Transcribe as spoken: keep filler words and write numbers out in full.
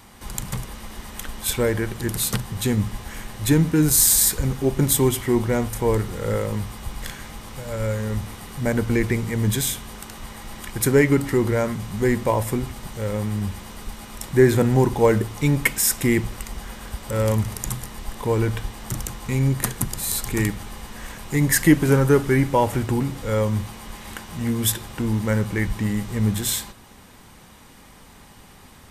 Let's write it. It's GIMP. GIMP is an open source program for um, uh, manipulating images. It's a very good program, very powerful. Um, there is one more called Inkscape. Um, call it Inkscape. Inkscape is another very powerful tool um, used to manipulate the images.